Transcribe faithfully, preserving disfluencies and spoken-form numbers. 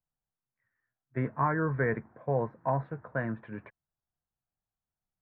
The Ayurvedic pulse also claims to determine